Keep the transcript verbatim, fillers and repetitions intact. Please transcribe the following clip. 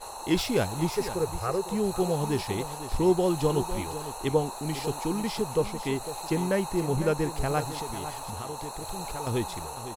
এশিয়ায়, বিশেষ করে ভারতীয় উপমহাদেশে থ্রোবল জনপ্রিয় এবং উনিশশো চল্লিশের দশকে চেন্নাইতে মহিলাদের খেলা হিসেবে ভারতে প্রথম খেলা হয়েছিল।